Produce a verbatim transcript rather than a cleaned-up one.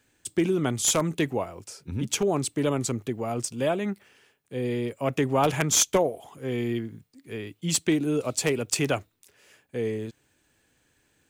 spillede man som Dick Wilde. Mm-hmm. I toeren spiller man som Dick Wildes lærling, øh, og Dick Wilde, han står øh, øh, i spillet og taler til dig. Øh,